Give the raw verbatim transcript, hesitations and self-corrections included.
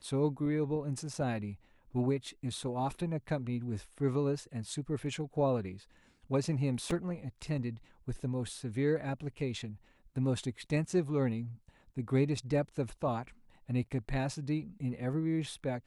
so agreeable in society, but which is so often accompanied with frivolous and superficial qualities, was in him certainly attended with the most severe application, the most extensive learning, the greatest depth of thought, and a capacity in every respect